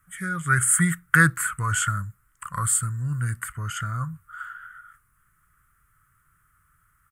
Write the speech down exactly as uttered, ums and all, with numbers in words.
که رفیقت باشم، آسمونت باشم.